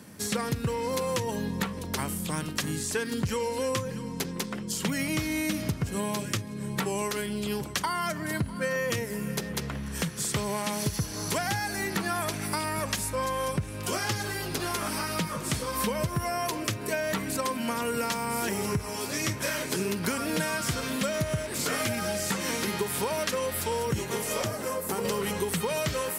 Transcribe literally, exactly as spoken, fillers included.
I know I find peace and joy, sweet joy, for in you I remain. So I'll dwell in your house, oh, dwell in your house, oh, for all the days of my life. And goodness and mercy, we go follow, follow, I know we go follow,